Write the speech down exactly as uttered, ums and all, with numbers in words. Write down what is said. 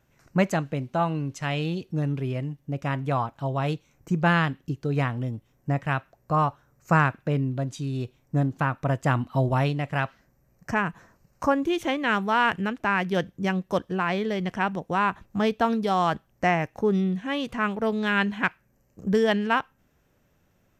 ไม่จำเป็นต้องใช้เงินเหรียญในการหยอดเอาไว้ที่บ้านอีกตัวอย่างหนึ่งนะครับก็ฝากเป็นบัญชีเงินฝากประจำเอาไว้นะครับค่ะคนที่ใช้นามว่าน้ำตาหยดยังกดไลค์เลยนะคะบอกว่าไม่ต้องหยอดแต่คุณให้ทางโรงงานหักเดือนละ